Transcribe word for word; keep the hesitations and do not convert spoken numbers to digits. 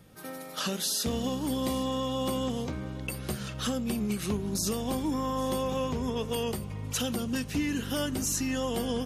هر سال همین روزا تنم پیرهن سیاه